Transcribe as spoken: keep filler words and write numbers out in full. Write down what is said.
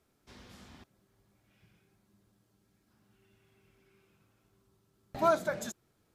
Perfect.